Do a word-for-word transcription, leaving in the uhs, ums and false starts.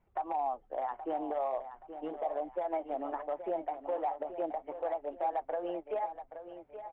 Estamos eh, haciendo intervenciones en unas doscientas escuelas, doscientas escuelas en toda la provincia